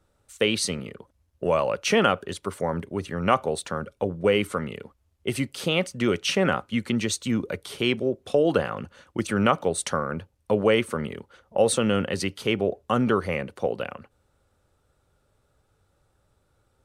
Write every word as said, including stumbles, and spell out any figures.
facing you, while a chin-up is performed with your knuckles turned away from you. If you can't do a chin-up, you can just do a cable pull-down with your knuckles turned away from you, also known as a cable underhand pull-down.